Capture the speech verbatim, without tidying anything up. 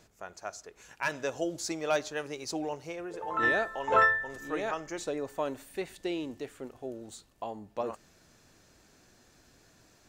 Fantastic. And the Hall simulator and everything, it's all on here, is it? On the, yeah. on the, on the three hundred? Yeah. So you'll find fifteen different halls on both. Right.